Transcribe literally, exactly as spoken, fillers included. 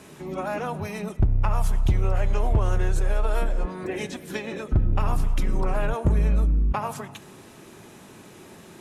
Right, I will. I'll freak you like no one has ever, ever made you feel. I'll freak you right, I will. I'll freak you.